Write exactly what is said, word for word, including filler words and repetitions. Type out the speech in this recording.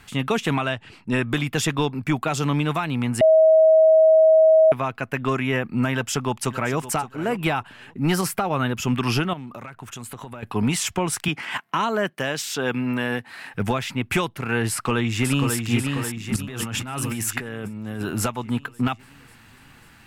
gościem, ale byli też jego piłkarze nominowani, między kategorię najlepszego obcokrajowca. Legia nie została najlepszą drużyną, Raków Częstochowa jako mistrz Polski, ale też um, właśnie Piotr z kolei Zieliński, z kolei Zieliński, zbieżność nazwisk, zawodnik na